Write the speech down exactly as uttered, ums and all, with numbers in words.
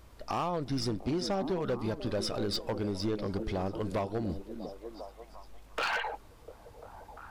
A und die sind B-Seite oder wie habt ihr das alles organisiert und geplant und warum?